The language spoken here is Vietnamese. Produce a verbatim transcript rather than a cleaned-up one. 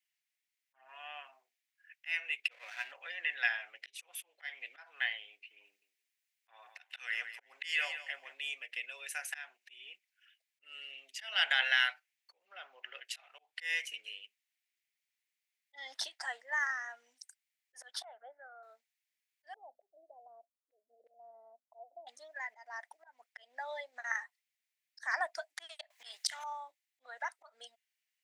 Ờ, em thì, kiểu, ở Hà Nội ấy, nên là mấy cái chỗ xung quanh miền Bắc này thì, ờ, tạm thời em không muốn đi đâu, em muốn đi mấy cái nơi xa xa một tí. Ừm, chắc là Đà Lạt cũng là một lựa chọn ô kê chị nhỉ? Ừm, chị thấy là giới trẻ bây giờ rất là thích đi Đà Lạt, bởi vì là có vẻ như là Đà Lạt cũng là một cái nơi mà khá là thuận tiện để cho người Bắc bọn mình